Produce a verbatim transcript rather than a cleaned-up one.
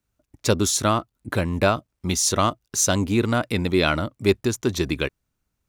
ചതുസ്ര, ഖണ്ഡ, മിശ്ര, സങ്കീർണ്ണ എന്നിവയാണ് വ്യത്യസ്ത ജതികൾ.